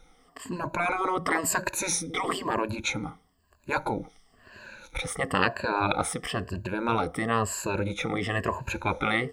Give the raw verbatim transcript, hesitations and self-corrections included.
naplánovanou transakci s druhýma rodičema. Jakou? Přesně tak. Asi před dvěma lety nás rodiče mojí ženy trochu překvapili.